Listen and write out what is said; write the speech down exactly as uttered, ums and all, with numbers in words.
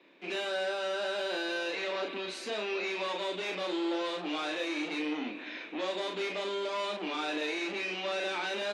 دائرة السوء وغضب الله عليهم وغضب الله عليهم ولعنهم